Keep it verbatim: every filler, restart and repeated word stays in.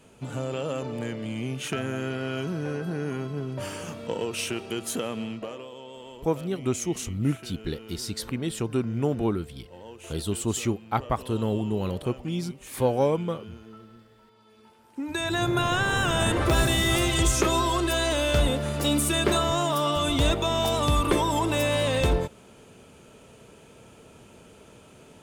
هرم نمیشه عاشقتم برا. Provenir de sources multiples et s'exprimer sur de nombreux leviers. Réseaux sociaux appartenant ou non à l'entreprise, forums.